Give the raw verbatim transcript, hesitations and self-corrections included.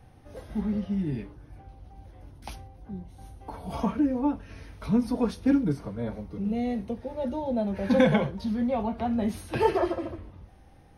ほい。これは簡素化してるんですかね、本当に。ね、どこがどうなのかちょっと自分には分かんないです。